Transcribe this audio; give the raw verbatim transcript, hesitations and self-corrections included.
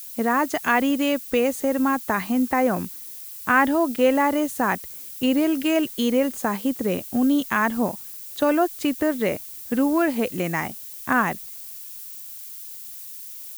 ᱨᱟᱡᱽᱟᱹᱨᱤ ᱨᱮ ᱯᱮ ᱥᱮᱨᱢᱟ ᱛᱟᱦᱮᱱ ᱛᱟᱭᱚᱢ ᱟᱨᱦᱚᱸ ᱜᱮᱞᱟᱨᱮ ᱥᱟᱴ ᱤᱨᱟᱹᱞᱜᱮᱞ ᱤᱨᱟᱹᱞ ᱥᱟᱹᱦᱤᱛ ᱨᱮ ᱩᱱᱤ ᱟᱨᱦᱚᱸ ᱪᱚᱞᱚᱛ ᱪᱤᱛᱟᱹᱨ ᱨᱮ ᱨᱩᱣᱟᱹᱲ ᱦᱮᱡ ᱞᱮᱱᱟᱭ ᱟᱨ